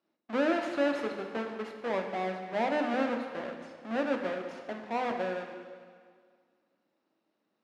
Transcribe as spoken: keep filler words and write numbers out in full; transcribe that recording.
Various sources refer to the sport as water motorsports, motorboats, and powerboating.